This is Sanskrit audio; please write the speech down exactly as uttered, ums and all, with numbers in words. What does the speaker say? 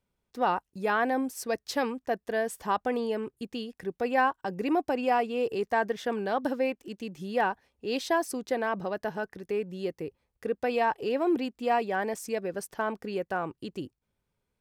त्वा यानं स्वच्छं तत्र स्थापणीयम् इति कृपया अग्रिमपर्याये एतादृशं न भवेत् इति धिया एषा सूचना भवतः कृते दीयते कृपया एवं रीत्या यानस्य व्यवस्थां क्रियताम् इति।